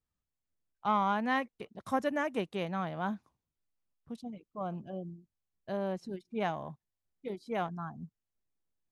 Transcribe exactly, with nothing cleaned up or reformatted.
อ๋อหน้าเก๋เขาจะหน้าเก๋ๆหน่อยวะผู้ชายอีกคนเออเออเฉียวเฉียวเฉียวเฉียวๆหน่อย